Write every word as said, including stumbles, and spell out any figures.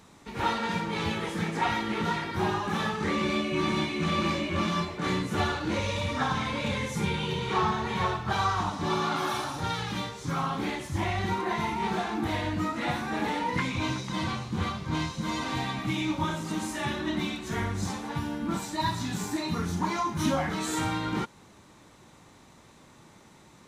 Mustaches, sabers, real jerks.